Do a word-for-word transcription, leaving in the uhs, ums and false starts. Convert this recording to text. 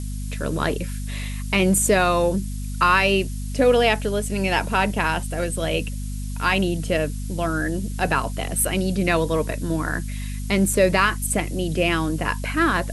her life. And so I totally, after listening to that podcast, I was like, I need to learn about this. I need to know a little bit more. And so that sent me down that path